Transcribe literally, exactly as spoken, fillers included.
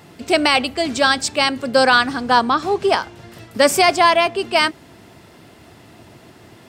ਇੱਥੇ ਮੈਡੀਕਲ ਜਾਂਚ ਕੈਂਪ ਦੌਰਾਨ ਹੰਗਾਮਾ ਹੋ ਗਿਆ। ਦੱਸਿਆ ਜਾ ਰਿਹਾ ਹੈ ਕਿ ਕੈਂਪ